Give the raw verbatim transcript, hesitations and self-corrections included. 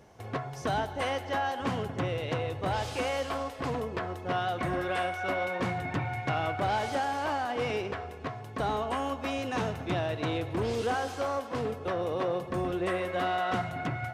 સાથે ચારું તે બાકેરું ફૂલ થાબુરાસો આવાજાએ તાઉ બિના પ્યારે બુરાસો બૂટો ફૂલેદા